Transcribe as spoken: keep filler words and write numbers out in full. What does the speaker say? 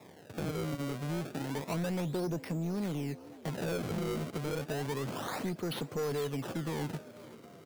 And then they build a community, and super supportive and super